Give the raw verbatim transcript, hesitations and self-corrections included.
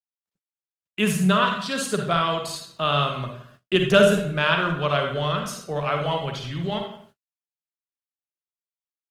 is not just about um, it doesn't matter what I want or I want what you want.